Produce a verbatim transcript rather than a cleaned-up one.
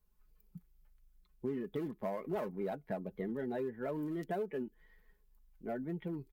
We had a timber pile. Well, we had felled the timber and I was rounding it out, and there'd been some